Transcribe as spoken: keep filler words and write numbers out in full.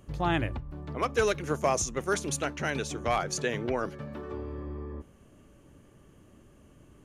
Planet. I'm up there looking for fossils, but first I'm stuck trying to survive, staying warm.